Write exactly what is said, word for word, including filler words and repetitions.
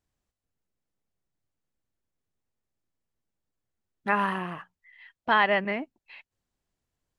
Ah, para, né?